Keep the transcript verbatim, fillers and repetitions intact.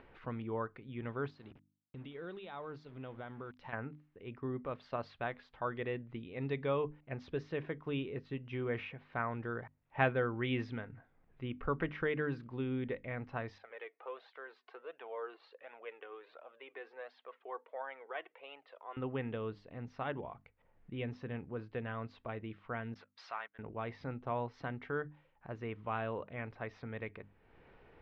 from York University. In the early hours of November tenth, a group of suspects targeted the Indigo and specifically its Jewish founder, Heather Reisman. The perpetrators glued anti-Semitic posters to the doors and windows of the business before pouring red paint on the windows and sidewalk. The incident was denounced by the Friends of Simon Wiesenthal Center as a vile anti-Semitic